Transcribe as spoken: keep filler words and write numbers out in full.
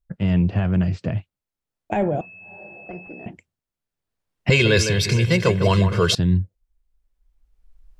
and have a nice day. I will. Thank you, Nick. Hey, hey listeners, can you think of one person